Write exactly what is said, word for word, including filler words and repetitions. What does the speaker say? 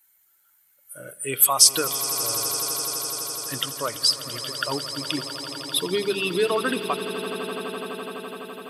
uh, a faster uh, enterprise to get it out quickly. So we will, we are already